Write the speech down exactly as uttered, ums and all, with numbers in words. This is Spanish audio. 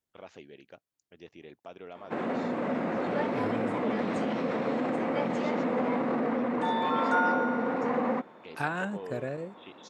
raza ibérica. Es decir, el padre o la madre es... Ah, poco, caray. Sí,